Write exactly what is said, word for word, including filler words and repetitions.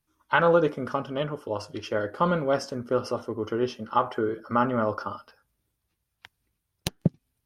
Analytic and continental philosophy share a common Western philosophical tradition up to Immanuel Kant.